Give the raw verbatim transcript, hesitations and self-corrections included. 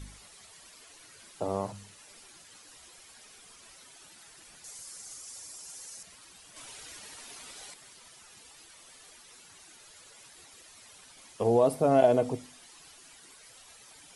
اه. هو اصلا انا كنت